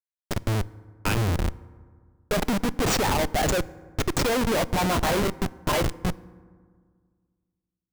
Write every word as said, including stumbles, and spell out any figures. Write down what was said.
Ja, die gibt es ja auch. Also speziell die Opnahme